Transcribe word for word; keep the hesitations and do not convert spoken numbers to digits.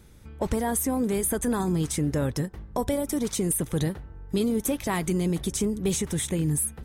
Operasyon ve satın alma için dördü, operatör için sıfırı, menüyü tekrar dinlemek için beşi tuşlayınız.